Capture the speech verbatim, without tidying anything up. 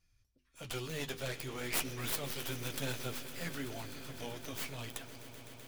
A delayed evacuation resulted in the death of everyone aboard the flight.